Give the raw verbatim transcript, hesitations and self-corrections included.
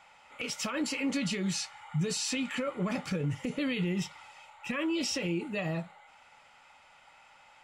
It's time to introduce the secret weapon. Here it is. Can you see there?